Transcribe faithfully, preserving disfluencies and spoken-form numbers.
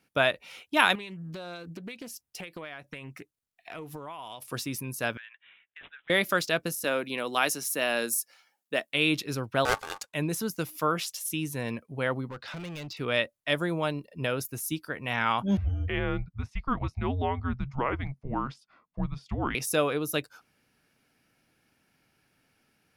But yeah, I mean, the the biggest takeaway, I think, overall for season seven is the very first episode, you know, Liza says that age is irrelevant. And this was the first season where we were coming into it. Everyone knows the secret now. And the secret was no longer the driving force for the story. So it was like,